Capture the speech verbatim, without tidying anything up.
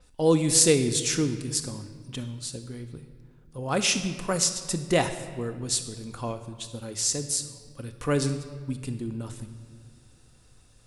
All you say is true, Giscon, the general said gravely, though I should be pressed to death were it whispered in Carthage that I said so, but at present we can do nothing.